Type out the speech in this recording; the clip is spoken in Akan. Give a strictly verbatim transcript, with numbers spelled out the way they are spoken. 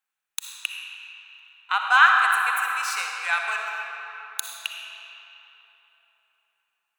Aba ketekete bi hyɛ duabɔ no mu.